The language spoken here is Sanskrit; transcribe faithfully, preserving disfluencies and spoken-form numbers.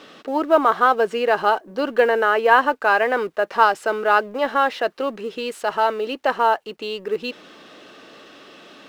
पूर्वमहावज़ीरः दुर्गणनायाः कारणं तथा सम्राज्ञः शत्रुभिः सह मिलितः इति गृहीतः।